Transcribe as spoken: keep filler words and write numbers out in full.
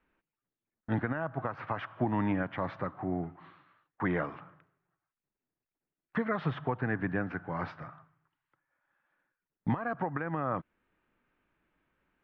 Încă n-ai apucat să faci cununia aceasta cu, cu El. Ce vreau să scot în evidență cu asta? Marea problemă